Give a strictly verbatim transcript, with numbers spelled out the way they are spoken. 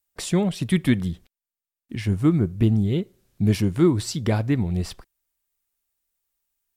action, si tu te dis « Je veux me baigner, mais je veux aussi garder mon esprit ».